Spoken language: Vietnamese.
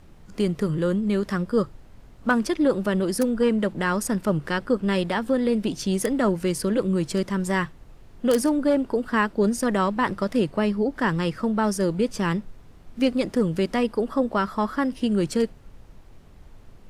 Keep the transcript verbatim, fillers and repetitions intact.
tiền thưởng lớn nếu thắng cược. Bằng chất lượng và nội dung game độc đáo, sản phẩm cá cược này đã vươn lên vị trí dẫn đầu về số lượng người chơi tham gia. Nội dung game cũng khá cuốn, do đó bạn có thể quay hũ cả ngày không bao giờ biết chán. Việc nhận thưởng về tay cũng không quá khó khăn khi người chơi